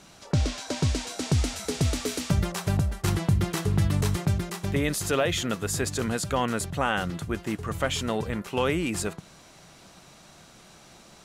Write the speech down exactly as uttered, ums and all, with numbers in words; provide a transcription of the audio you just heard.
The installation of the system has gone as planned, with the professional employees of